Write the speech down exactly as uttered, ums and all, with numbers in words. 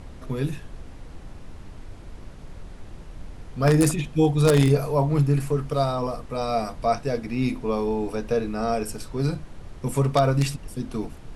com ele. Mas desses poucos aí, alguns deles foram para para parte agrícola ou veterinária, essas coisas? Ou foram para a distância, feito tu?